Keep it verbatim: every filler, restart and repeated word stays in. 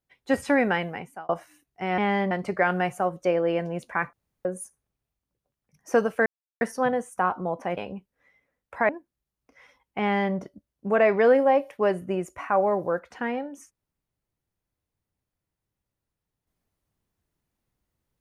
just to remind myself and, and to ground myself daily in these practices. So the first, first one is stop multitasking. And what I really liked was these power work times.